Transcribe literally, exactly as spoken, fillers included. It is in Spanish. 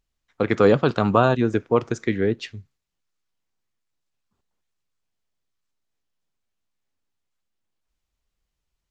Porque todavía faltan varios deportes que yo he hecho.